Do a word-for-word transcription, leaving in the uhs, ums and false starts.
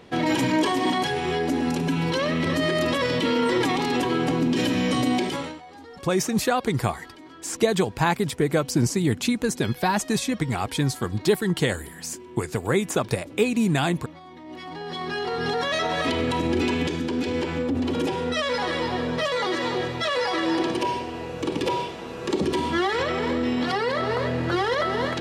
Place in shopping cart. Schedule package pickups and see your cheapest and fastest shipping options from different carriers with rates up to eighty-nine percent.